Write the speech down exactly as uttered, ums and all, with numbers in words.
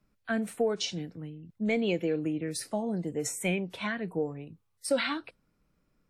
Unfortunately, many of their leaders fall into this same category. So how can